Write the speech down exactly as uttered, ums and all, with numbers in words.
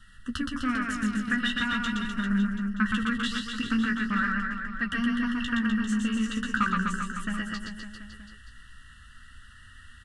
The two clocks made a fresh agile turn, after which the underclerk, again turned his face to the Commons, said,